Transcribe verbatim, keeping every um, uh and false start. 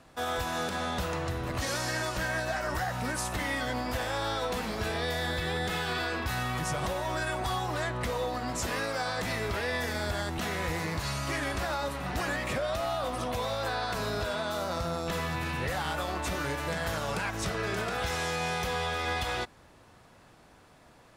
I get a little bit of that reckless feeling now and then, 'cause I hold it and won't let go until I give in. I can't get enough when it comes to what I love. Yeah, I don't turn it down, I turn it up.